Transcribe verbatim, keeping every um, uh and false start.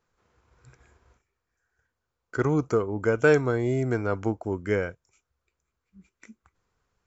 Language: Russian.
круто угадай мое имя на букву г